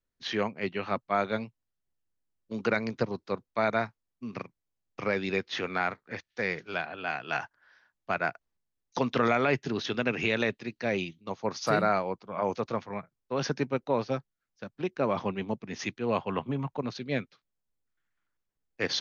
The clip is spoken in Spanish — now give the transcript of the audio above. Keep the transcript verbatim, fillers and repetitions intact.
ellos apagan un gran interruptor para r- redireccionar este, la, la, la, para controlar la distribución de energía eléctrica y no forzar Sí, a otro, a otros transformadores. Todo ese tipo de cosas se aplica bajo el mismo principio, bajo los mismos conocimientos. Eso